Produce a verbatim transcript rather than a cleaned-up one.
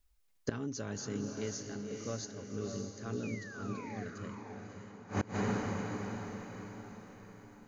Downsizing is at the cost of losing talent and quality.